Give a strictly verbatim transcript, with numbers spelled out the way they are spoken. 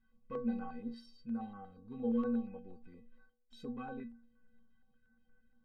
pagnanais na gumawa ng mabuti, subalit